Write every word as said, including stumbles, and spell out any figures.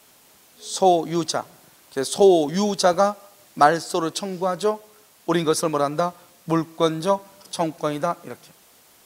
소유자. 소유자가 말소를 청구하죠. 우린 것을 뭐란다? 물권적 청구권이다. 이렇게.